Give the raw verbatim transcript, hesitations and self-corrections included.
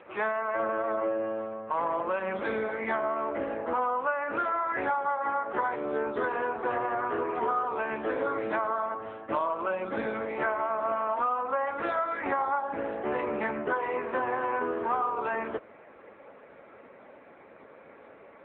Hallelujah, hallelujah, Christ is risen. Hallelujah, hallelujah, hallelujah, sing and praise Him. Hallelujah.